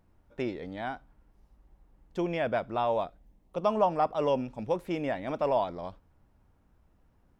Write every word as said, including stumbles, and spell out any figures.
ติอย่างเงี้ยจูเนียร์แบบเราอ่ะก็ต้องรองรับอารมณ์ของพวกซีเนียร์อย่างเงี้ยมาตลอดเหรอ